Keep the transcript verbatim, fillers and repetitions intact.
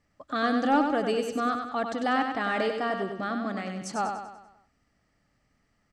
आन्ध्र प्रदेशमा अट्ला टाडेका रूपमा मनाइन्छ।